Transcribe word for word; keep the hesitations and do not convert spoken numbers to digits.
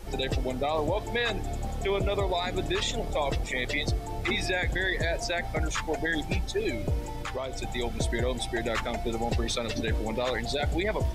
today for one dollar. Welcome in to another live edition of Talk of Champions. He's Zach Berry at Zach underscore Berry. He too writes at the Open Spirit, open spirit dot com. Click on for your sign up today for one dollar. And Zach, we have a